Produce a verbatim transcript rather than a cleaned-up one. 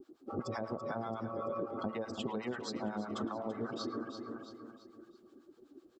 It has, um, I guess, two layers, uh, two layers.